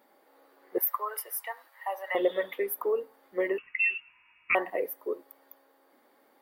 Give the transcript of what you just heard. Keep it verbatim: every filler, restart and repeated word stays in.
The school system has an elementary school, middle school, and high school.